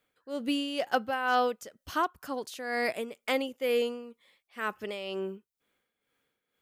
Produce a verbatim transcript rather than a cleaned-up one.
will be about pop culture and anything happening